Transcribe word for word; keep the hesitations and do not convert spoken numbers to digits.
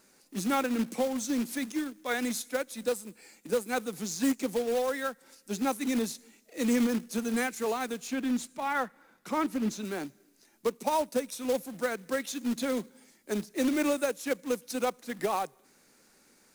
He's not an imposing figure by any stretch. He doesn't, he doesn't have the physique of a warrior. There's nothing in, his, in him in, to the natural eye that should inspire confidence in men. But Paul takes a loaf of bread, breaks it in two, and in the middle of that ship lifts it up to God.